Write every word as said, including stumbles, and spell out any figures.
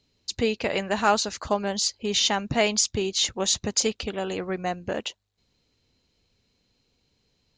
Speaker in the House of Commons, his Champagne speech was particularly remembered.